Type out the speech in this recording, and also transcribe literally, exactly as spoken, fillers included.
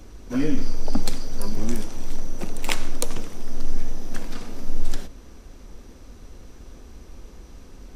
Bonito. Tá bonito.